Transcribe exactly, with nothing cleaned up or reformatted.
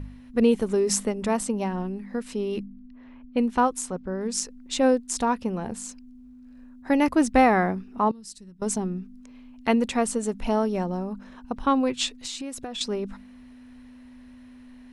Beneath a loose, thin dressing gown, her feet, in felt slippers, showed stockingless. Her neck was bare, almost to the bosom, and the tresses of pale yellow, upon which she especially